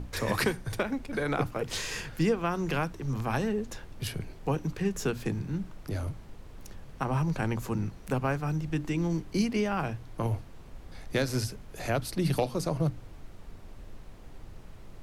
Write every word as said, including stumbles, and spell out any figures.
Talk. Danke der Nachfrage. Wir waren gerade im Wald, schön. Wollten Pilze finden, ja, aber haben keine gefunden. Dabei waren die Bedingungen ideal. Oh. Ja, es ist herbstlich, roch es auch noch